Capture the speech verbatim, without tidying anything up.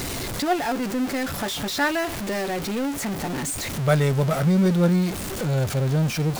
ټول اوریدونکو خوشحاله د رادیو څنګه است. بله و به امید وری فرجان شروع